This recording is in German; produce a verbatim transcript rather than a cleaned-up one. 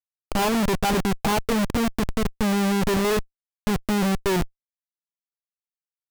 Frauen, wobei die Tat im Prinzip nicht in den